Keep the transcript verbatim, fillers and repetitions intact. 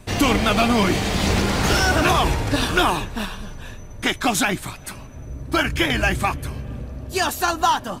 Torna da noi! No! No! Che cosa hai fatto? Perché l'hai fatto? Ti ho salvato!